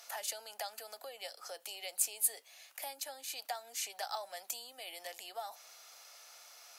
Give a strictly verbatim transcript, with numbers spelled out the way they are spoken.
他生命当中的贵人和第一任妻子，堪称是当时的澳门第一美人的黎万